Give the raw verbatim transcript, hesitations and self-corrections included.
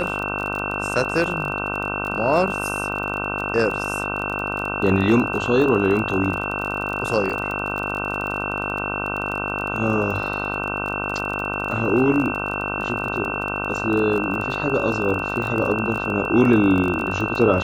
ساترن، مارس، إيرث. يعني اليوم قصير ولا اليوم طويل؟ قصير. آه. هقول جوبيتر، اصل مفيش حاجة اصغر، في حاجة اكبر، فانا هقول ال- جوبيتر